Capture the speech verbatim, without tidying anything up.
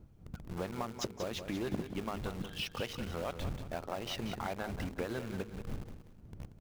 Wenn man zum Beispiel jemanden sprechen hört, erreichen einen die Wellen mit